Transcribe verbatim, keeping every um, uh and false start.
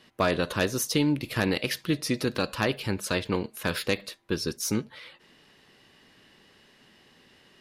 Bei Dateisystemen, die keine explizite Dateikennzeichnung „versteckt“ besitzen